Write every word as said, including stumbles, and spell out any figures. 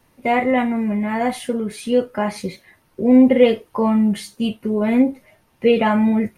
Era l'anomenada Solució Cases, un reconstituent per a multes.